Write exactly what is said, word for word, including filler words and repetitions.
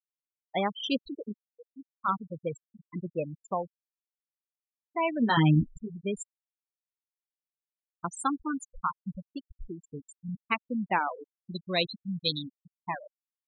They are shifted into each part of the vessel and again salted. They remain until the vessel are sometimes cut into thick pieces and packed in barrels for the greater convenience of carriage.